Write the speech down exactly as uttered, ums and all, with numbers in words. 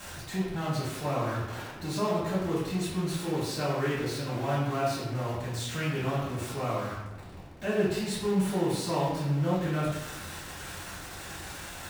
two pounds of flour. Dissolve a couple of teaspoonsful of saleratus in a wine glass of milk and strain it onto the flour. Add a teaspoonful of salt and milk enough